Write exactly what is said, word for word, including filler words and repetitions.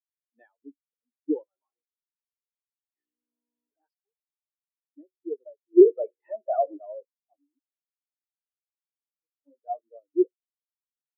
Now, this is blowing my mind. Next deal that I do is like ten thousand dollars a month. twenty thousand dollars deal.